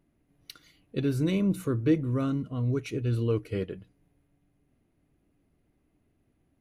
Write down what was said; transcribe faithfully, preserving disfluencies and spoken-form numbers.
It is named for Big Run on which it is located.